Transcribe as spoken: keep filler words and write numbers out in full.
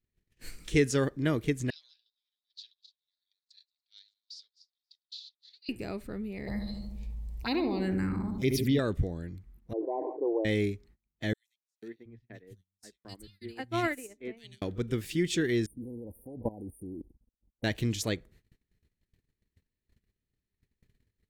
Kids are no kids now. Where do we go from here? I don't want to know. It's V R porn. Like that's the way everything, everything is headed. I promise you. That's already a thing. It, no, but the future is you're gonna get a full body suit that can just like